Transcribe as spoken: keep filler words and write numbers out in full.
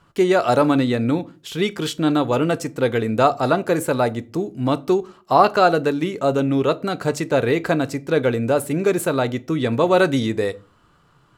ಆಕೆಯ ಅರಮನೆಯನ್ನು ಶ್ರೀಕೃಷ್ಣನ ವರ್ಣಚಿತ್ರಗಳಿಂದ ಅಲಂಕರಿಸಲಾಗಿತ್ತು ಮತ್ತು ಆ ಕಾಲದಲ್ಲಿ ಅದನ್ನು ರತ್ನಖಚಿತ ರೇಖನ ಚಿತ್ರಗಳಿಂದ ಸಿಂಗರಿಸಲಾಗಿತ್ತು ಎಂಬ ವರದಿಯಿದೆ.